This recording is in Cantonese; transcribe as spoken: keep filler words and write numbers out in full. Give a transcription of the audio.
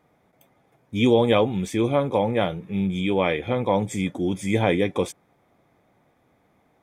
以往有唔少香港人誤以為香港自古只係一個